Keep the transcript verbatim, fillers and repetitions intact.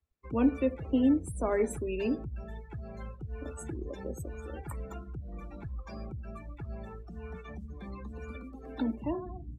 one fifteen, sorry sweetie. Let's see what this looks like. Okay.